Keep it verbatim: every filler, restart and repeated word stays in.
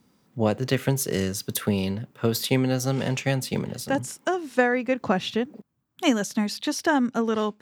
What the difference is between posthumanism and transhumanism? That's a very good question. Hey, listeners, just um, a little